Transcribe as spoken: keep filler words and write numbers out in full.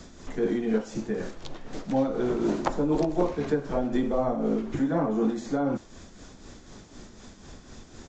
universitaire. Moi, euh, ça nous renvoie peut-être à un débat euh, plus large. L'islam